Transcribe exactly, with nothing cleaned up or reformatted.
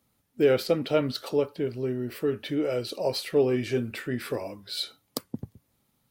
They are sometimes collectively referred to as Australasian tree frogs.